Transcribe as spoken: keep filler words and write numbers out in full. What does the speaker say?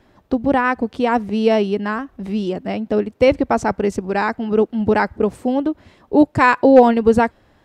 do buraco que havia aí na via, né? Então, ele teve que passar por esse buraco, um buraco profundo. O, ca o ônibus